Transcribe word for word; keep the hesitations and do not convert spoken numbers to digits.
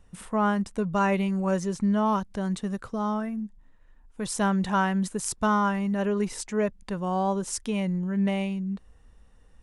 front the biting was as naught unto the clawing, for sometimes the spine, utterly stripped of all the skin, remained.